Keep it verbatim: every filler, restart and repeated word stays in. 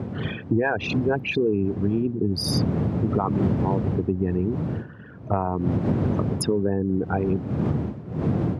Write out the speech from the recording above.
Yeah, she's actually, Reed is who got me involved at the beginning. Um, up until then, I